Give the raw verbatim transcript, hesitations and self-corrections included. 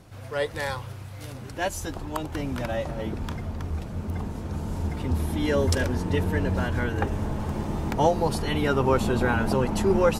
right now. That's the one thing that I, I can feel that was different about her than almost any other horse that was around. It was only two horses